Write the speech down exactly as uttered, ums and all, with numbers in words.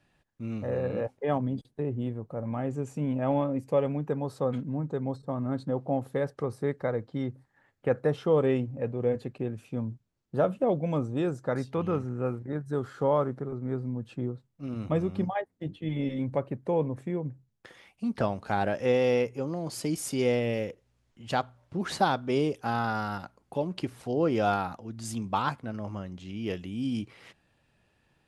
Uhum. É realmente terrível, cara. Mas, assim, é uma história muito emocion... muito emocionante, né? Eu confesso pra você, cara, que, que até chorei é, durante aquele filme. Já vi algumas vezes, cara, e todas Sim. as vezes eu choro e pelos mesmos motivos. Mas o que Uhum. mais que te impactou no filme? Então, cara, é, eu não sei se é já por saber a, como que foi a, o desembarque na Normandia ali,